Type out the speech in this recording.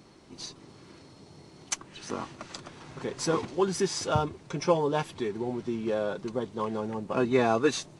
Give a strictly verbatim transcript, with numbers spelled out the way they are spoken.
Just that. Okay, so what does this um, control on the left do? The one with the uh, the red nine nine nine button? Uh, yeah, this